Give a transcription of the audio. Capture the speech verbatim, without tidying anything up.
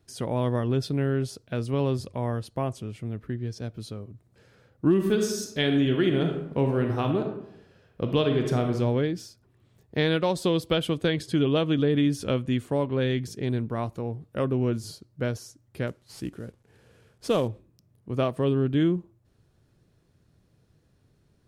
to all of our listeners, as well as our sponsors from the previous episode. Rufus and the Arena over in Hamlet. A bloody good time as always. And it also a special thanks to the lovely ladies of the Frog Legs Inn and Brothel, Elderwood's best kept secret. So, without further ado,